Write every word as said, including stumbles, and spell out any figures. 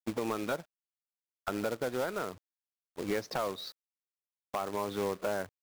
तुम अंदर अंदर का जो है ना गेस्ट हाउस फार्म हाउस जो होता है